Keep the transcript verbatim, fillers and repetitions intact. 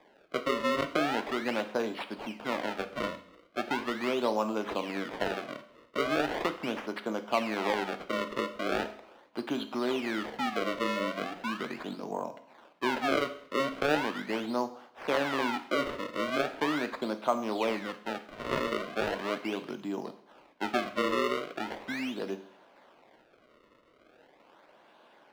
But there's nothing that you're going to face that you can't overcome, because the greater one lives on the inside of you. There's no sickness that's going to come your way that's going to take you out, because greater is He that is in you than he that is in the world. There's no infirmity, there's no family issue, there's no thing that's going to come your way that God won't be able to deal with, because greater is He that is